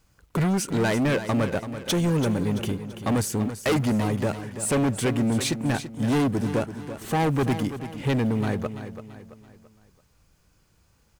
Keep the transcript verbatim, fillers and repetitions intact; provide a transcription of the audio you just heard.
ꯀ꯭ꯔꯨꯖ liner ꯑꯃꯗ ꯆꯌꯣꯜ ꯑꯃ ꯂꯦꯟꯈꯤ ꯑꯃꯁꯨꯡ ꯑꯩꯒꯤ ꯃꯥꯏꯗ ꯁꯃꯨꯗ꯭ꯔꯒꯤ ꯅꯨꯡꯁꯤꯠꯅ ꯌꯩꯕꯗꯨꯗ ꯐꯥꯎꯕꯗꯒꯤ ꯍꯦꯟꯅ ꯅꯨꯡꯉꯥꯏꯕ